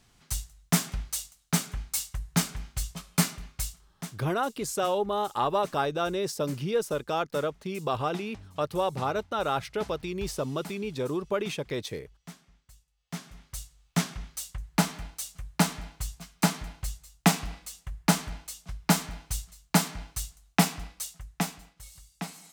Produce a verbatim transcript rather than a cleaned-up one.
ઘણા કિસ્સાઓમાં આવા કાયદાને સંઘીય સરકાર તરફથી બહાલી અથવા ભારતના રાષ્ટ્રપતિની સંમતિની જરૂર પડી શકે છે.